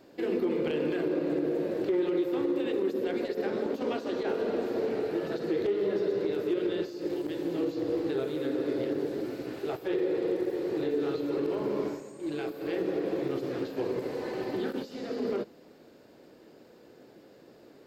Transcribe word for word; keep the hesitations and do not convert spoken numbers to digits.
comprender que el horizonte de nuestra vida está mucho más allá de nuestras pequeñas aspiraciones y momentos de la vida cotidiana. La fe le transformó y la fe nos transforma. Y yo quisiera compartir